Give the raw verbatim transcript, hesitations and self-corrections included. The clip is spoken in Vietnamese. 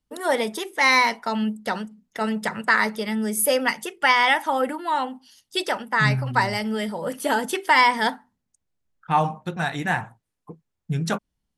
người là chép va, còn trọng còn trọng tài chỉ là người xem lại chép va đó thôi đúng không? Chứ trọng tài không phải Ừm, là người hỗ trợ chép va hả? không, tức là ý là những trọng